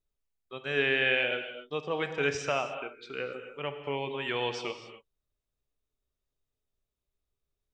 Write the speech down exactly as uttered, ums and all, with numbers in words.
Non è... non lo trovo interessante, cioè, era un po' noioso.